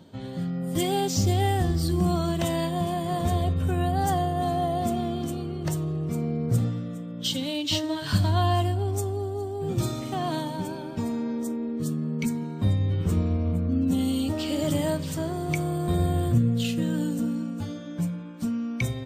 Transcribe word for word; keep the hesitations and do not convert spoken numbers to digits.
This is what I pray. Change my heart, oh God. Make it ever